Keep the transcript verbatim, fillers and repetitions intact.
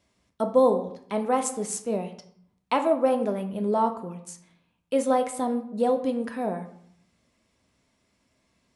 A bold and restless spirit, ever wrangling in law courts, is like some yelping cur.